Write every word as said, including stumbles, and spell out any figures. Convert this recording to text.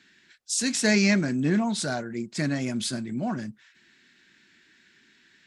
six a.m. and noon on Saturday, ten a.m. Sunday morning.